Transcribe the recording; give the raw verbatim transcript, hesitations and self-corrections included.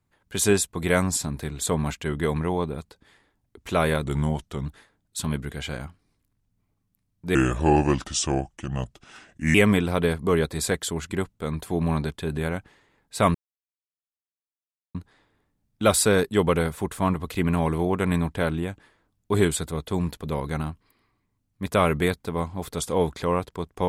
Precis på gränsen till sommarstugeområdet, Playa de Noton som vi brukar säga. Det, det hör väl till saken att Emil hade börjat i sexårsgruppen två månader tidigare. Samt Lasse jobbade fortfarande på kriminalvården i Norrtälje och huset var tomt på dagarna. Mitt arbete var oftast avklarat på ett par